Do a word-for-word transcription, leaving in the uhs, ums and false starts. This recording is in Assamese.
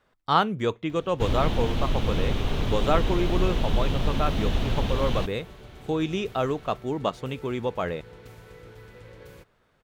আন ব্যক্তিগত বজাৰ কৰোঁতাসকলে বজাৰ কৰিবলৈ সময় নথকা ব্যক্তিসকলৰ বাবে শৈলী আৰু কাপোৰ বাছনি কৰিব পাৰে।